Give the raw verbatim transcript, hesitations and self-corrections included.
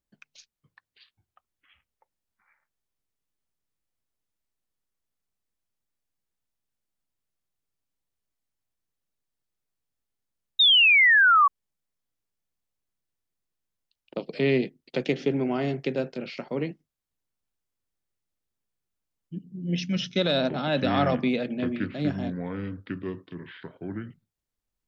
طب ايه، فاكر فيلم معين كده ترشحه لي؟ مش مشكلة، عادي، فاكر عربي فاكر أجنبي أي فيلم حاجة. معين كده ترشحولي؟